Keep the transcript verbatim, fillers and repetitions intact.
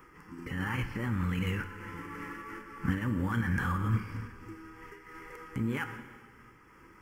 'Cause I certainly do. I don't want to know them. And yep,